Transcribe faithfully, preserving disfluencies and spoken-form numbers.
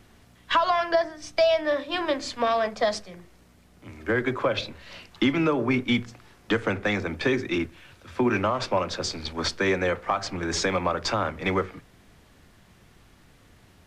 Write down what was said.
How long does it stay in the human small intestine? Very good question. Even though we eat different things than pigs eat, the food in our small intestines will stay in there approximately the same amount of time, anywhere from